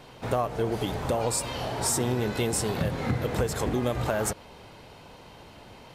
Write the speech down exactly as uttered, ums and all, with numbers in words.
Thought there would be dolls singing and dancing at a place called Luna Plaza.